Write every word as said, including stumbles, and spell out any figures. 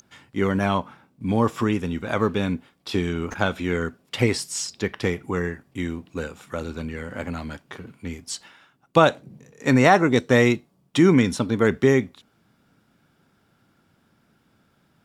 You are now more free than you've ever been to have your tastes dictate where you live rather than your economic needs. But in the aggregate, they do mean something very big